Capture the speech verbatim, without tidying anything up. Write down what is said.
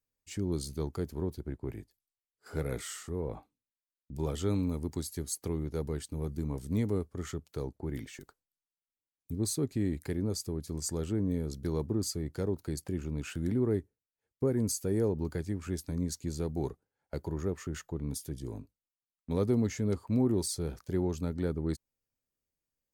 Чула затолкать в рот и прикурить. «Хорошо!» Блаженно выпустив струю табачного дыма в небо, прошептал курильщик. Невысокий, коренастого телосложения, с белобрысой, короткой стриженной шевелюрой, парень стоял, облокотившись на низкий забор, окружавший школьный стадион. Молодой мужчина хмурился, тревожно оглядываясь